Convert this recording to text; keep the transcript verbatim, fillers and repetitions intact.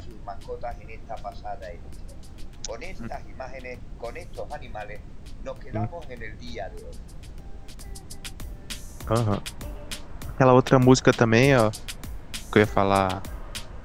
sus mascotas en esta pasada edición. Con estas imágenes, con estos animales, nos quedamos en el día de hoy. Uhum. Aquela outra música também, ó, que eu ia falar